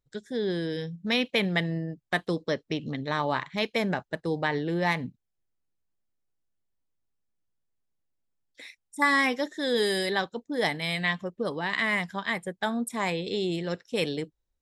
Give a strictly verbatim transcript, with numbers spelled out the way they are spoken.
ก็คือไม่เป็นมันประตูเปิดปิดเหมือนเราอะให้เป็นแบบประตูบานเลื่อนใช่ก็คือเราก็เผื่อในอนาคตเผื่อว่าอ่าเขาอาจจะต้องใช้ไอ้รถเข็นหรือ